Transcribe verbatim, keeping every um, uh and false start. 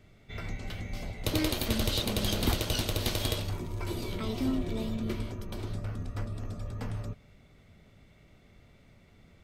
I don't blame you.